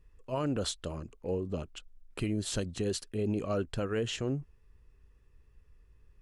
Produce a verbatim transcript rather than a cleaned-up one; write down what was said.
understand all that. Can you suggest any alteration?